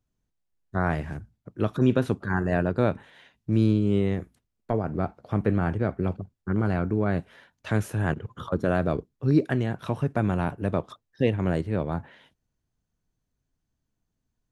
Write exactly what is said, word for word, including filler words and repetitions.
ใช่ครับเราก็มีประสบการณ์แล้วแล้วก็มีประวัติว่าความเป็นมาที่แบบเราผ่านนั้นมาแล้วด้วยทางสถานทูตเขาจะได้แบบเฮ้ยอันเนี้ยเขาเคยไปมาละแล้วแบบเขาเคยทำอะไรที่แบบว่า